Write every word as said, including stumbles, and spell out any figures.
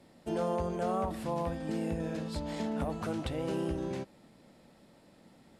No, no, for years, I'll contain